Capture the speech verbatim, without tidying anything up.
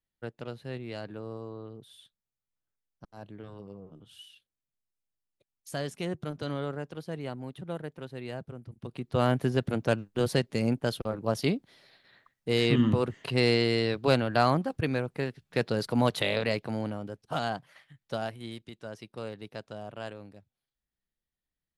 Retrocedería a los, a los, ¿sabes qué? De pronto no lo retrocedería mucho, lo retrocedería de pronto un poquito antes, de pronto a los setentas o algo así. Eh, Hmm. porque, bueno, la onda primero que, que todo es como chévere, hay como una onda toda, toda hippie, toda psicodélica, toda raronga.